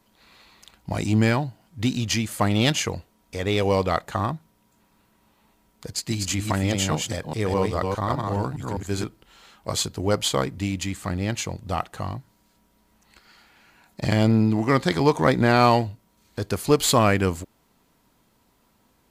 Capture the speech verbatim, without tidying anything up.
My email, degfinancial at A O L dot com. That's degfinancial at A O L dot com, or you can visit us at the website, degfinancial dot com. And we're going to take a look right now at the flip side of